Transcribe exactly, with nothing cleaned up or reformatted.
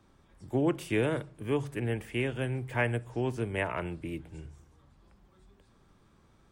Gotje wird in den Ferien keine Kurse mehr anbieten.